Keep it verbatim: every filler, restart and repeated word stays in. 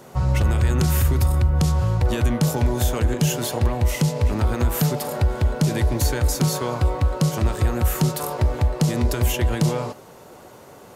J'en ai rien à foutre. Y a des promos sur les chaussures blanches. J'en ai rien à foutre. Y a des concerts ce soir. J'en ai rien à foutre. Y a une teuf chez Grégoire.